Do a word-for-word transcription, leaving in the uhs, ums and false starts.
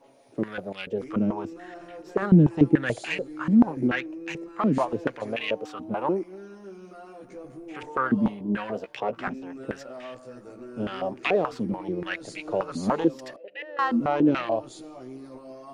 from Living Legends, but I was standing there thinking, like, I, I don't like, I probably brought this up on many episodes, but I don't prefer to be known as a podcaster, because um, I also don't even like to be called an artist. And I know